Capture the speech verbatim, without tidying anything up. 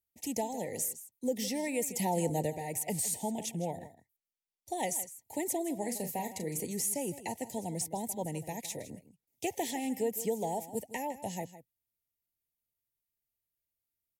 fifty dollars, luxurious Italian leather bags, and so much more. Plus, Quince only works with factories that use safe, ethical, and responsible manufacturing. Get the high-end goods you'll love without the high